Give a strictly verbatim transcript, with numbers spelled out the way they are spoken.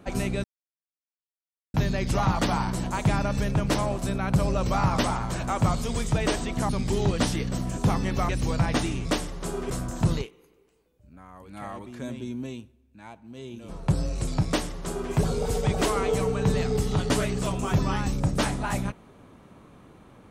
Like niggas, then they drive by. I got up in them hoes and I told her bye bye. About two weeks later, she called some bullshit, talking about guess what I did. Click. No, it, no, can't, it be couldn't me. be me. Not me. No. Big Ryan on my left, Andre's on my right. Act like